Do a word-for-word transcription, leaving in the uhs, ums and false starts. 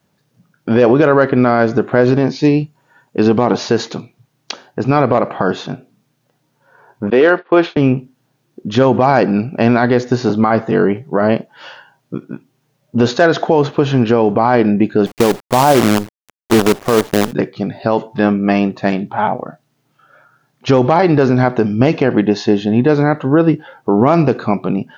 that we got to recognize the presidency is about a system. It's not about a person. They're pushing Joe Biden, and I guess this is my theory, right? The status quo is pushing Joe Biden because Joe Biden is a person that can help them maintain power. Joe Biden doesn't have to make every decision. He doesn't have to really run the company.